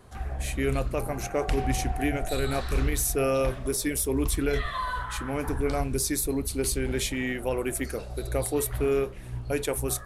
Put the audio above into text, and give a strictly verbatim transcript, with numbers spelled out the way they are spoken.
Și în atac am jucat cu o disciplină care ne-a permis să găsim soluțiile și în momentul când le-am găsit soluțiile să le și valorificăm. Cred că a fost, aici a fost